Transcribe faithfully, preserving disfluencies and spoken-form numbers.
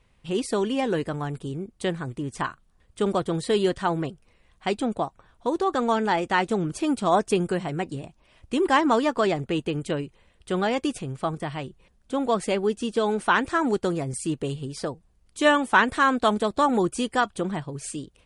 起訴呢一類嘅案件進行調查。中國仲需要透明。喺中國好多嘅案例，大眾唔清楚證據係乜嘢，點解某一個人被定罪？仲有一啲情況就係、是、中國社會之中反貪活動人士被起訴，將反貪當作當務之急總係好事。